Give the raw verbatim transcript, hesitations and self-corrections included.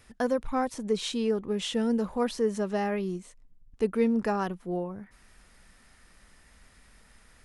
Other parts of the shield were shown the horses of Ares, the grim god of war.